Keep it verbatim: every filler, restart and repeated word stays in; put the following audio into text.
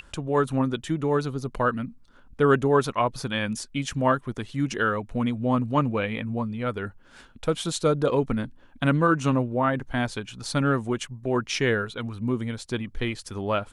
towards one of the two doors of his apartment. There were doors at opposite ends, each marked with a huge arrow pointing one one way and one the other. Touched the stud to open it, and emerged on a wide passage, the center of which bore chairs and was moving at a steady pace to the left.